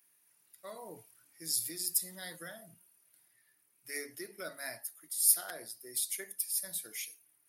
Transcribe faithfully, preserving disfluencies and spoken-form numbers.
Oh, his visit in Iran. The diplomat criticized the strict censorship.